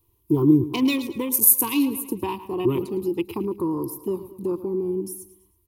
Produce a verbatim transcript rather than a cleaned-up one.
Yeah, I mean, and there's there's a science to back that up right. in terms of the chemicals, the the hormones